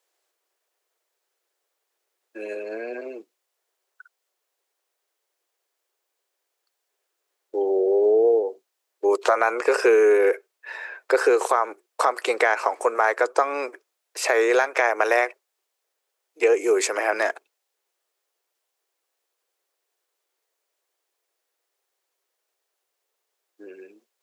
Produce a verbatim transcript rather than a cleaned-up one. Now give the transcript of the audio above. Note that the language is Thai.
อืม โอ้โฮ โอ้โฮ ตอนนั้นก็คือ ก็คือความ ความเก่งกาจของคุณไม้ก็ต้องใช้ร่างกายมาแลก เยอะอยู่ใช่ไหมครับเนี่ย? อืม